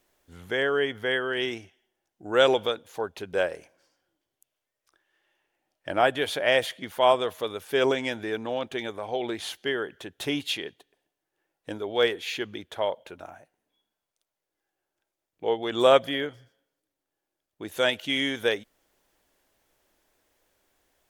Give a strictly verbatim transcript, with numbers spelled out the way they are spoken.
very, very relevant for today. And I just ask you, Father, for the filling and the anointing of the Holy Spirit to teach it in the way it should be taught tonight. Lord, we love you. We thank you that